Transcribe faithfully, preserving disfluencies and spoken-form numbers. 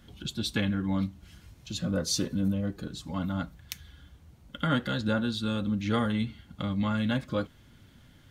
just a standard one. Just have that sitting in there because why not? Alright guys, that is uh, the majority of my knife collection.